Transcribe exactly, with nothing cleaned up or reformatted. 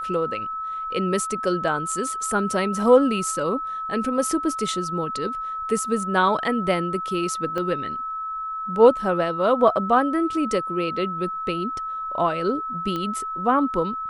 clothing. In mystical dances, sometimes wholly so, and from a superstitious motive, this was now and then the case with the women. Both, however, were abundantly decorated with paint, oil, beads, wampum,